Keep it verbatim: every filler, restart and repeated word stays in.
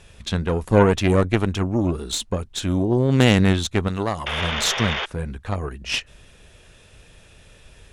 and authority are given to rulers, but to all men is given love and strength and courage.